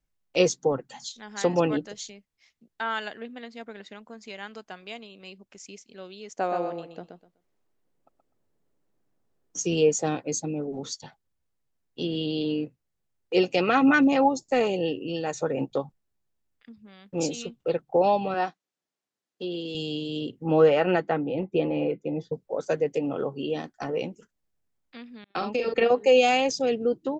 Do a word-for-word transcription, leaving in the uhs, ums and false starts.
Sportage. Ajá, son Sportage, bonitos. Sí. Ah, la, Luis me lo enseñó porque lo estuvieron considerando también y me dijo que sí, sí lo vi, estaba, estaba bonito. bonito. Sí, esa, esa me gusta. Y el que más, más me gusta es el, la Sorento. Uh-huh, es sí. súper cómoda y moderna también, tiene, tiene sus cosas de tecnología adentro. Uh-huh. Aunque yo creo que ya eso, el Bluetooth,